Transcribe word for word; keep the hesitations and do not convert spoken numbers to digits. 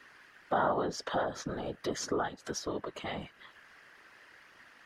Bowers personally dislikes the sobriquet.